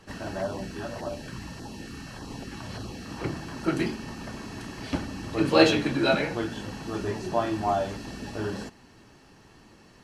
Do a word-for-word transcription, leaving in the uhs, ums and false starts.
And that went the other way. Could be. Inflation could do that again. Which would explain why there's